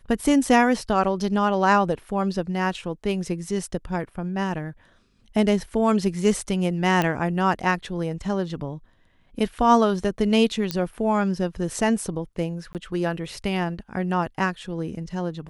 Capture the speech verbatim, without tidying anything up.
But since Aristotle did not allow that forms of natural things exist apart from matter, and as forms existing in matter are not actually intelligible, it follows that the natures or forms of the sensible things which we understand are not actually intelligible.